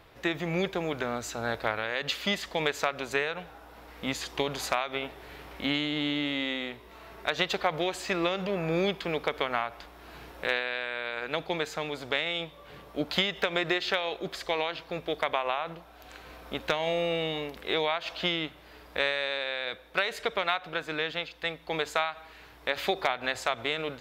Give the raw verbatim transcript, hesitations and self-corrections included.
Teve muita mudança, né, cara? É difícil começar do zero, isso todos sabem. E a gente acabou oscilando muito no campeonato. É, não começamos bem, o que também deixa o psicológico um pouco abalado. Então, eu acho que é, para esse campeonato brasileiro a gente tem que começar é, focado, né, sabendo